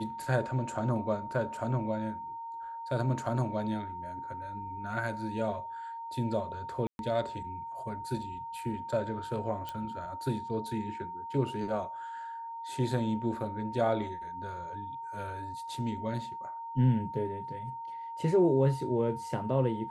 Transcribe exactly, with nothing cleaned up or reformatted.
在他们传统观，在传统观念，在他们传统观念里面，可能男孩子要尽早的脱离家庭，或者自己去在这个社会上生存啊，自己做自己的选择，就是要牺牲一部分跟家里人的呃亲密关系吧。嗯，对对对，其实我我我想到了一